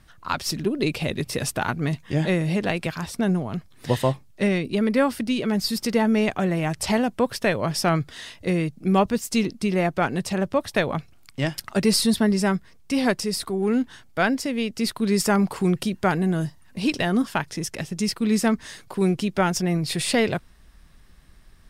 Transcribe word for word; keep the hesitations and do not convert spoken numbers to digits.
absolut ikke have det til at starte med. Ja. Øh, heller ikke i resten af Norden. Hvorfor? Øh, jamen det var fordi, at man synes det der med at lære tal og bogstaver, som øh, Muppets, de, de lærer børnene tal og bogstaver. Ja. Og det synes man ligesom, det hører til skolen. Børne-tv, de skulle ligesom kunne give børnene noget helt andet faktisk. Altså de skulle ligesom kunne give børn sådan en social og